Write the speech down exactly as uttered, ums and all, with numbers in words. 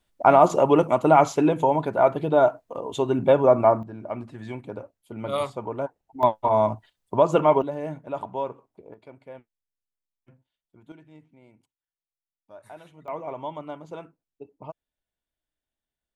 انا اصلا بقول لك انا طالع على السلم، فماما كانت قاعده كده قصاد الباب وعند عند ال- عند التلفزيون كده في المجلس، اه. فبقول لها ماما، فبهزر معاها بقول لها ايه إيه الاخبار، كام كام، بتقول اتنين اتنين. فانا مش متعود على ماما انها مثلا